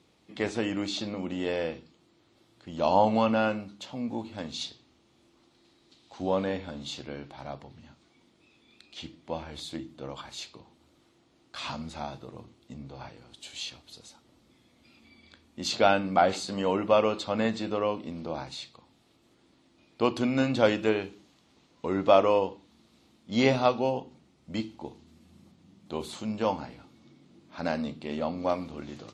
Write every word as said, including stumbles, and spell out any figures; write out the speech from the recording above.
께서 이루신 우리의 그 영원한 천국 현실, 구원의 현실을 바라보며 기뻐할 수 있도록 하시고 감사하도록 인도하여 주시옵소서. 이 시간 말씀이 올바로 전해지도록 인도하시고 또 듣는 저희들 올바로 이해하고 믿고 또 순종하여 하나님께 영광 돌리도록